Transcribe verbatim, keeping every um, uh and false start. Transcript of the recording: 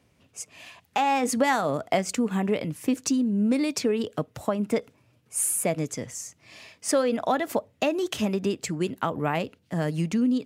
as well as two hundred fifty military-appointed senators. So in order for any candidate to win outright, uh, you do need